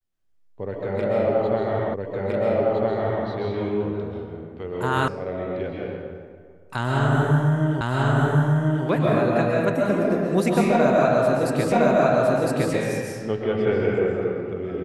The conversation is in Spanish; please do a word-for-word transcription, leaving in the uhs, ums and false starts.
Por acá usan, por acá usan ácido sulfúrico, pero Ah, para limpiar. ah, ah. Bueno, acá prácticamente música para, para hacer los quehaceres. Para hacer los quehaceres. Lo que hacer, exacto, está bien.